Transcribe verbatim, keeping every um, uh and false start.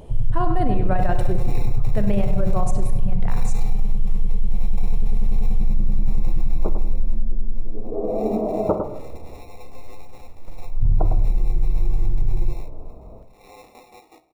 How many ride out with you? The man who had lost his hand asked.